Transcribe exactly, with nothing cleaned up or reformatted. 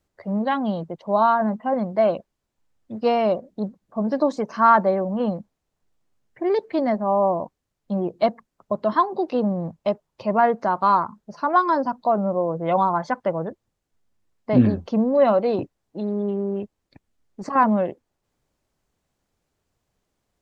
굉장히 이제 좋아하는 편인데, 이게 이 범죄도시 사 내용이 필리핀에서 이 앱, 어떤 한국인 앱 개발자가 사망한 사건으로 이제 영화가 시작되거든? 근데 이 음, 김무열이 이, 이 사람을